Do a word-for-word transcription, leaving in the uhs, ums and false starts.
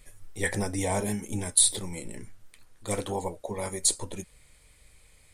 Jak nad jarem i nad strumieniem gardłował kulawiec pod